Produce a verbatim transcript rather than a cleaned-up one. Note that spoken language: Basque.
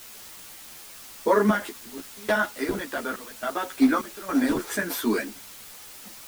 Hormak guztia ehun eta berrogeita bat kilometro neurtzen zuen.